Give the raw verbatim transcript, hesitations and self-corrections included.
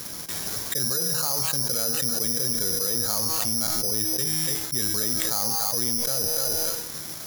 El Break House central se encuentra entre el Break House cima oeste y el Break House oriental.